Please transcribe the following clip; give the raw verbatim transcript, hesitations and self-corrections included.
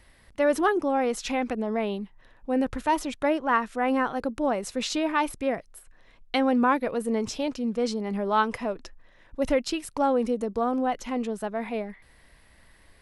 There was one glorious tramp in the rain, when the professor's great laugh rang out like a boy's for sheer high spirits, and when Margaret was an enchanting vision in her long coat, with her cheeks glowing through the blown wet tendrils of her hair.